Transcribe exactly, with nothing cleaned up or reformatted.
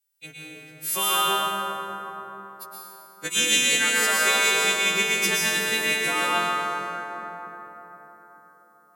But even in our salvation, we need to testify to God.